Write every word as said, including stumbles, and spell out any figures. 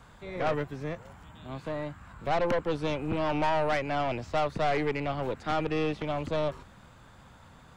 Yeah. Gotta represent. You know what I'm saying? Gotta represent. We on Mall right now on the south side. You already know how what time it is. You know what I'm saying?